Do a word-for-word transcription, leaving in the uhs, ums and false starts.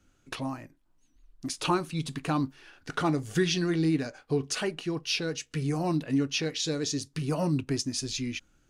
client. It's time for you to become the kind of visionary leader who'll take your church beyond and your church services beyond business as usual.